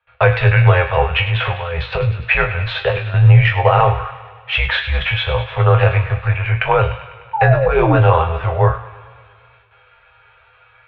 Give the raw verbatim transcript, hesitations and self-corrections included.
I tendered my apologies for my sudden appearance at an unusual hour. She excused herself for not having completed her toilet, and the widow went on with her work.